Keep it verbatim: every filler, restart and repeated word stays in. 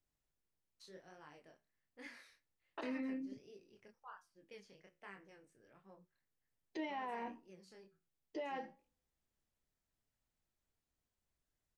食而来的，那这个可能就是嗯，一一个化石变成一个蛋这样子，然后对然后再啊，延伸对啊，鸡。